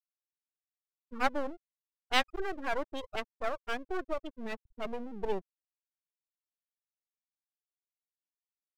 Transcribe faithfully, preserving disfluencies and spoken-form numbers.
ভাবুন, এখনো ভারতে একটাও আন্তর্জাতিক ম্যাচ খেলেনি ব্রেট।